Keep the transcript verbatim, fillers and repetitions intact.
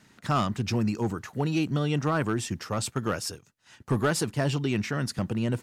com to join the over twenty-eight million drivers who trust Progressive. Progressive Casualty Insurance Company and